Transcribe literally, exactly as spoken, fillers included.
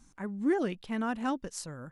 I really cannot help it, sir.